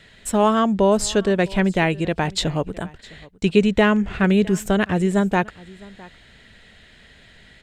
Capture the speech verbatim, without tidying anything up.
ساعت هم باز شده و کمی درگیر بچه ها بودم. دیگه دیدم همه دوستان عزیزم در